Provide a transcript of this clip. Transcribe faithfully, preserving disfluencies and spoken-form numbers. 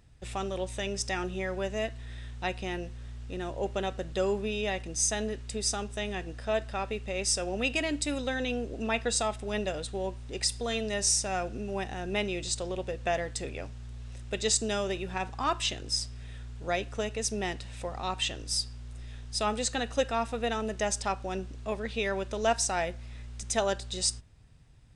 The fun little things down here with it. I can, you know, open up Adobe, I can send it to something, I can cut, copy, paste. So when we get into learning Microsoft Windows, we'll explain this uh, menu just a little bit better to you. But just know that you have options. Right click is meant for options. So I'm just going to click off of it on the desktop one over here with the left side to tell it to just